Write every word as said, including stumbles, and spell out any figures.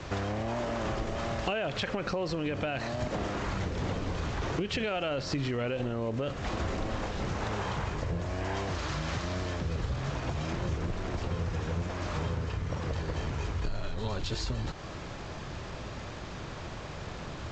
Oh yeah, check my clothes when we get back. We check out uh, C G Reddit in a little bit. Uh, what, just on...